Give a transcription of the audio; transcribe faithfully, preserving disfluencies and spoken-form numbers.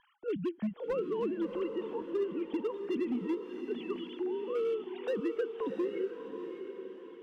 Depuis trois ans, les autorités françaises qui doivent pénaliser sur son état de santé.